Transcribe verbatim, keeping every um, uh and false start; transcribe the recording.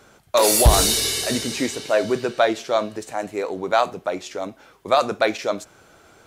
oh one, and you can choose to play with the bass drum, this hand here, or without the bass drum. Without the bass drums,